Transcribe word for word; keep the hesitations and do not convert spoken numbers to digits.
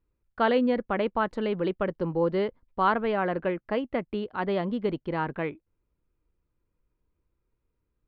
கலைஞர் படைப்பாற்றலை வெளிப்படுத்தும்போது பார்வையாளர்கள் கைதட்டி அதை அங்கீகரிக்கிறார்கள்.